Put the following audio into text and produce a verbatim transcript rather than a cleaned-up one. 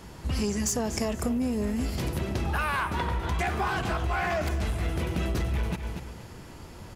Aida se va a quedar con mi bebé. ¡Ah! ¿Qué pasa, pues?